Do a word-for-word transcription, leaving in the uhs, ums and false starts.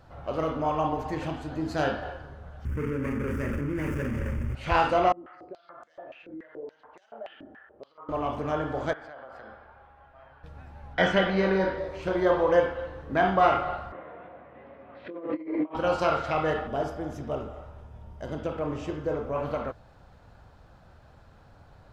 হযরত মাওলানা মুফতি শামসুদ্দিন সাহেব শাহজালাল মাওলানা আব্দুল আলী বুখারী সাহেব আছেন, এসআইবিএল এর শরিয়া বোর্ডের মেম্বার, মাদ্রাসার সাবেক ভাইস প্রিন্সিপাল, এখন চট্টগ্রাম বিশ্ববিদ্যালয়ের প্রফেসর